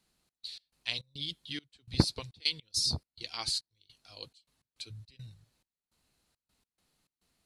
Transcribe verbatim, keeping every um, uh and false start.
"I need you to be spontaneous," he asked me out to din.